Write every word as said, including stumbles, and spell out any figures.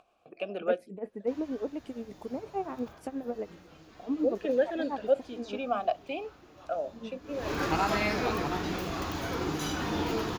بكام بس دلوقتي؟ بس دايمًا يقول لِك الكنافة يعني بسمنة بلدي، عمري ما ممكن جربت مثلًا أعملها تحطي بالسمنة تشيلي البلدي. معلقتين آه، إمم. شيلي معلقتين